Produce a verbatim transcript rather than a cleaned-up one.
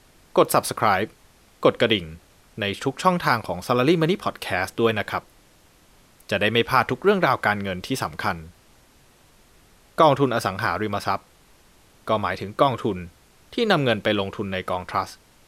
กด ซับสไครบ์ กดกระดิ่งในทุกช่องทางของ Salary Money Podcast ด้วยนะครับจะได้ไม่พลาดทุกเรื่องราวการเงินที่สำคัญกองทุนอสังหาริมทรัพย์ก็หมายถึงกองทุนที่นำเงินไปลงทุนในกองทรัสต์